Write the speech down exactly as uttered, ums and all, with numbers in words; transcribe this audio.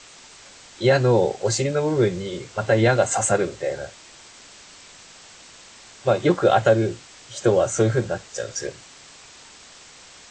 矢のお尻の部分にまた矢が刺さるみたいな。まあよく当たる人はそういう風になっちゃうんですよ。